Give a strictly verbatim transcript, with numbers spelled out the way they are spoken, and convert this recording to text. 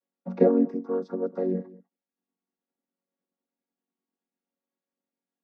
क्या हुई थी थोड़ा सा बताइए?